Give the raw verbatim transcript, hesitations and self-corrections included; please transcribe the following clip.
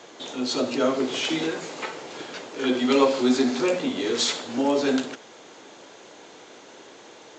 uh, Santiago de Chile, uh, developed within twenty years more than